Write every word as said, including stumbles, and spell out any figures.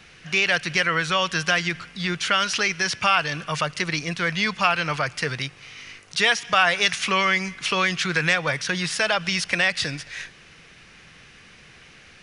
data to get a result is that you, you translate this pattern of activity into a new pattern of activity just by it flowing, flowing through the network. So you set up these connections